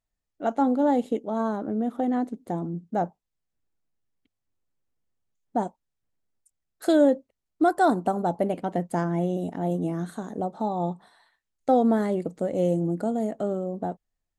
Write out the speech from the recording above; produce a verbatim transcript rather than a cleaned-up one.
แล้วตองก็เลยคิดว่ามันไม่ค่อยน่าจดจำแบบแบบคือเมื่อก่อนตองแบบเป็นเด็กเอาแต่ใจอะไรอย่างเงี้ยค่ะแล้วพอโตมาอยู่กับตัวเองมันก็เลยเออแบบ